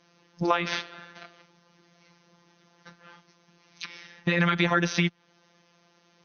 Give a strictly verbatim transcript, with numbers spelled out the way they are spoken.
life. And it might be hard to see